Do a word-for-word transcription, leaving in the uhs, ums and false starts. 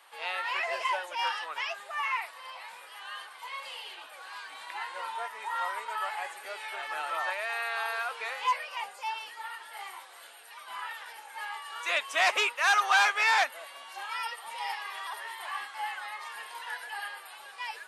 And Chrissy's done with her twenty. You know, Bethany's learning them as he goes through. He's like, yeah, okay. Dude, Tate, that'll wear, man!